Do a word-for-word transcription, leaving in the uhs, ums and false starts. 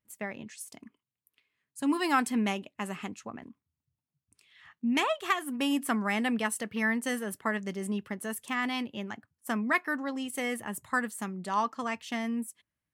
It's very interesting. So moving on to Meg as a henchwoman. Meg has made some random guest appearances as part of the Disney princess canon in like some record releases, as part of some doll collections.